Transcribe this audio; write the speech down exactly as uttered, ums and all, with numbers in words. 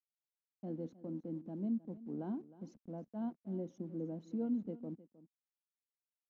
El descontentament popular esclatà en les sublevacions de Constantí.